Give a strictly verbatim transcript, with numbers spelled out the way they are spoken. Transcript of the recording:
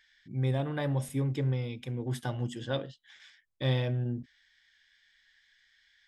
me dan una emoción que me, que me gusta mucho, ¿sabes? Em,